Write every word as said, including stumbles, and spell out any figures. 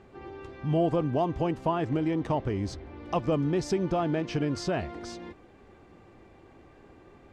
More than one point five million copies of The Missing Dimension in Sex.